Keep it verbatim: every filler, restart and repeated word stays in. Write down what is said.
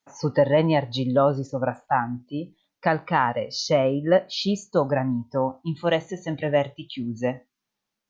Su terreni argillosi sovrastanti, calcare, shale, scisto o granito, in foreste sempreverdi chiuse.